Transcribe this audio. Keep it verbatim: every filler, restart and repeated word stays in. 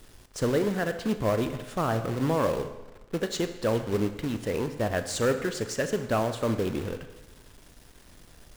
Selena had a tea party at five on the morrow, with the chip-dulled wooden tea things that had served her successive dolls from babyhood.